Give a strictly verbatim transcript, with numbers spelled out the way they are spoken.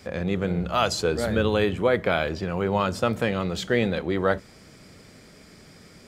And even us as right. middle-aged white guys, you know, we want something on the screen that we recognize.